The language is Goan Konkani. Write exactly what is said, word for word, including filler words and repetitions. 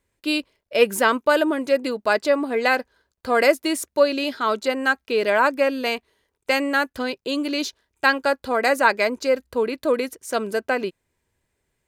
की एग्जांपल म्हणजें दिवपाचें म्हणल्यार थोडेच दीस पयलीं हांव जेन्ना केरळा गेल्लें तेन्ना थंय इंग्लीश तांकां थोड्या जाग्यांचेर थोडी थोडीच समजताली.